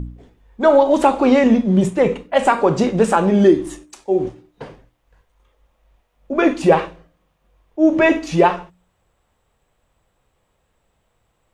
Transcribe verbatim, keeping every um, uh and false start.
No, what's a mistake? It's a this and late. Oh, ubetia, ubetia.